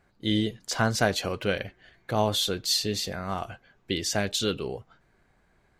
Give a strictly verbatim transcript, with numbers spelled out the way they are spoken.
一、参赛球队高市七贤二比赛制度